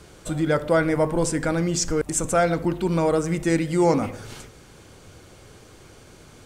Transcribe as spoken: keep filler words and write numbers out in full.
Обсудили актуальные вопросы экономического и социально-культурного развития региона.